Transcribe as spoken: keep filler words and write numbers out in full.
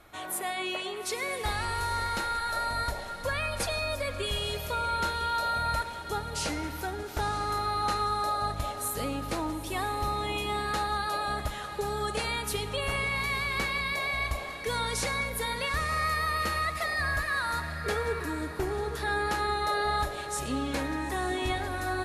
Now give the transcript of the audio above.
在云之那归去的地方，往事芬芳，随风飘扬，蝴蝶诀别，歌声在两旁，路过湖旁，行人荡漾。